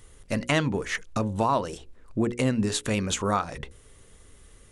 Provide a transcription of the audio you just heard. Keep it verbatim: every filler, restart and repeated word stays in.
An ambush, a volley, would end this famous ride.